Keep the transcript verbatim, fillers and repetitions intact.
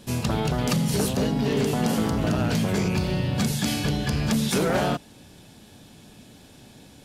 suspended in my dreams. Surround